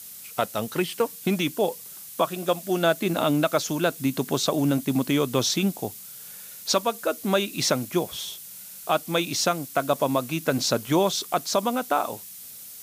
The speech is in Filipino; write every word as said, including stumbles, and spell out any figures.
at ang Kristo? Hindi po. Pakinggan po natin ang nakasulat dito po sa unang Timoteo two five. Sapagkat may isang Diyos at may isang tagapamagitan sa Diyos at sa mga tao,